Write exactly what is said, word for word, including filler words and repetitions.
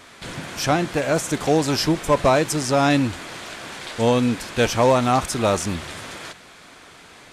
scheint der erste große Schub vorbei zu sein und der Schauer nachzulassen.